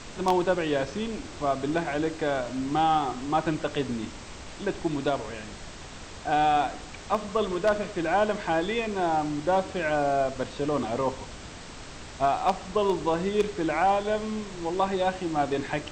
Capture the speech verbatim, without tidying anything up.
ما متابع ياسين فبالله عليك ما ما تنتقدني إلا تكون متابعه يعني. أفضل مدافع في العالم حاليا مدافع برشلونة أروخو. أفضل ظهير في العالم والله يا أخي ما بينحكي.